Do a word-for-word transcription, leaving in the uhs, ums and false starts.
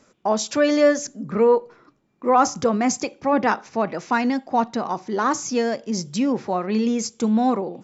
Australia's grow, gross domestic product for the final quarter of last year is due for release tomorrow.